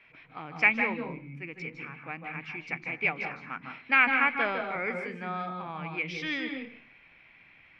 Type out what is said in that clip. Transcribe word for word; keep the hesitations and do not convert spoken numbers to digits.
呃詹佑宇这个检察官他去展开调查嘛。那他的儿子呢，呃也是